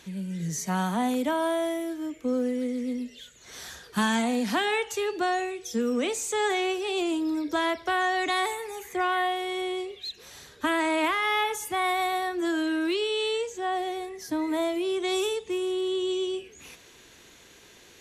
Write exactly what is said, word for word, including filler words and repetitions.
Side of a bush, I heard two birds whistling, the blackbird and the thrush. I asked them the reason, so maybe they